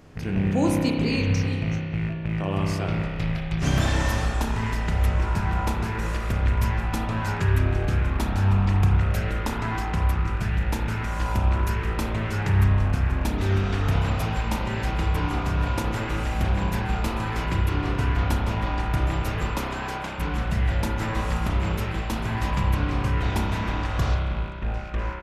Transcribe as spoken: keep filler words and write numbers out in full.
Pusti priču. Talasa.